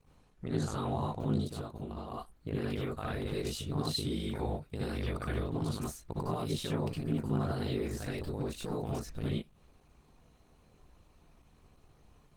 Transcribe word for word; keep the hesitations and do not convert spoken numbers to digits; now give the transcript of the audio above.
皆さんはこんにちは、こんばんは。柳岡 エルエルシー の シーイーオー、柳岡亮と申します。僕は一生顧客に困らないウェブサイト構築をコンセプトに、